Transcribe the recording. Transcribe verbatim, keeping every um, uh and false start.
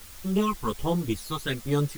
সুন্দৰ প্ৰথম বিশ্ব চেম্পিয়নশ্বিপ